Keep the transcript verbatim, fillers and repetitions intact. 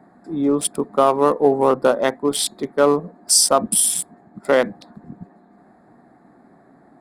used to cover over the acoustical substrate.